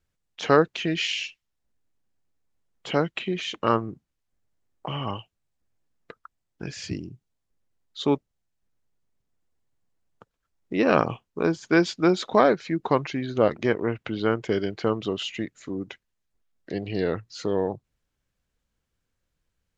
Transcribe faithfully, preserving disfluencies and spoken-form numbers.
Turkish, Turkish, and ah, let's see. So yeah, there's there's there's quite a few countries that get represented in terms of street food in here. So